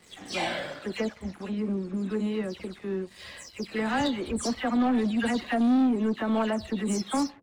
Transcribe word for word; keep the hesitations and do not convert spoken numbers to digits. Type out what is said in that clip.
Voilà, peut-être que vous pourriez nous, nous donner quelques éclairages. Et concernant le livret de famille, et notamment l'acte de naissance,